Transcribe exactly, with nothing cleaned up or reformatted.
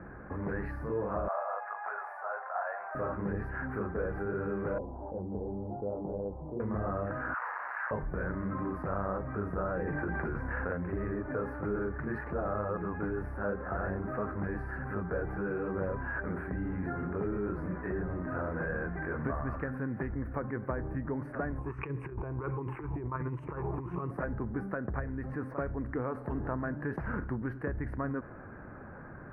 Nicht so hart, du bist halt einfach nicht für Battle Rap im Internet gemacht. Auch wenn du hart beseitigt bist, dann geht das wirklich klar. Du bist halt einfach nicht für Battle Rap im fiesen, bösen Internet gemacht. Willst mich canceln wegen Vergewaltigungslines? Ich cancel dein Rap und führ dir meinen steifen Schwanz ein. Du bist ein peinliches Weib und gehörst unter meinen Tisch. Du bestätigst meine